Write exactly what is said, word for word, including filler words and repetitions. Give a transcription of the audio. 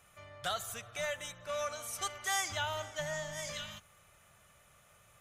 दस केड़ी कोल सुच्चे यार दे